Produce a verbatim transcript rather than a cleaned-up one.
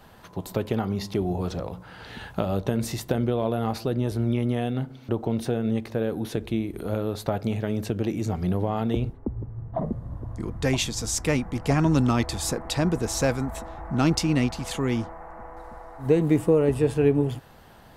v podstatě na místě uhořel. Ten systém byl ale následně změněn, dokonce některé úseky státní hranice byly i zaminovány. The audacious escape began on the night of September the seventh, nineteen eighty-three. Then before I just removed